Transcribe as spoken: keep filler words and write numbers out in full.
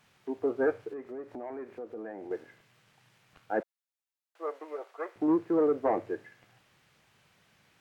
who possess a great knowledge of the language. I think it will be of great mutual advantage